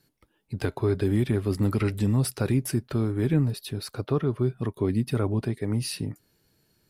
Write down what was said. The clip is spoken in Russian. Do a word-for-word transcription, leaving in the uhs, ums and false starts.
И такое доверие вознаграждено старицей той уверенностью, с которой вы руководите работой Комиссии.